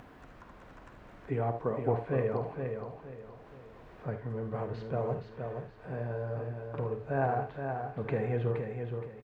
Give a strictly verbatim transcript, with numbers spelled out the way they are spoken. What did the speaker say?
the opera Orfeo, if I can remember how to spell it. Uh, go to that. Okay, here's okay, here's okay.